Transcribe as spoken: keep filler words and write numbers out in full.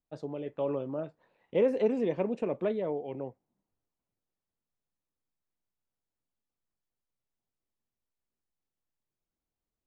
súmale todo lo demás. ¿Eres, eres de viajar mucho a la playa o, o no?